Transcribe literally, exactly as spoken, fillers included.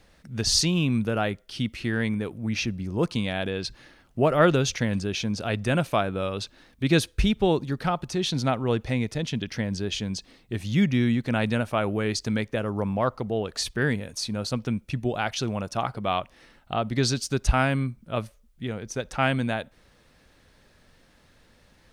The seam that I keep hearing that we should be looking at is, what are those transitions? Identify those, because people, your competition's not really paying attention to transitions. If you do, you can identify ways to make that a remarkable experience, you know, something people actually want to talk about, uh, because it's the time of, you know, it's that time and that